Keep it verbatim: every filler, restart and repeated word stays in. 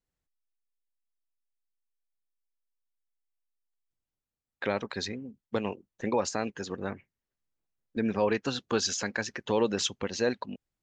Claro que sí. Bueno, tengo bastantes, ¿verdad? De mis favoritos, pues están casi que todos los de Supercell, como